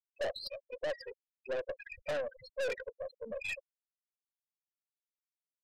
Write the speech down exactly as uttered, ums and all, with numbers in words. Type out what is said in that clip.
Thus, the basic geographical historical transformation